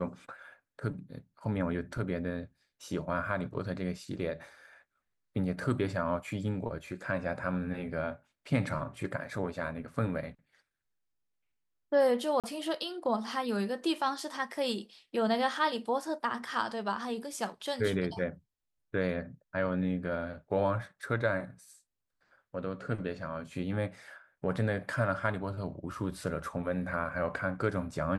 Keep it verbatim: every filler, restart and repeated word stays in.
特别后面我就特别的喜欢哈利波特这个系列，并且特别想要去英国去看一下他们那个片场，去感受一下那个氛围。对，就我听说英国它有一个地方是它可以有那个哈利波特打卡，对吧？还有一个小镇是不是？对对对对，还有那个国王车站，我都特别想要去，因为我真的看了《哈利波特》无数次了，重温它，还有看各种讲